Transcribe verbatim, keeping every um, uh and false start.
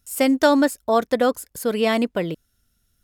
saint Thomas orthodox സുറിയാനി പള്ളി